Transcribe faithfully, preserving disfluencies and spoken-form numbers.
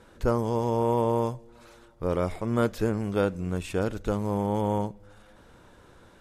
ورحمة قد نشرته